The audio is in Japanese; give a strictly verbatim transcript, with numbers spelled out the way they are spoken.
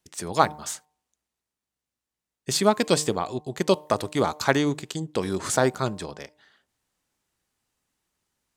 必要があります。仕分けとしては、受け取ったときは借受金という負債勘定で、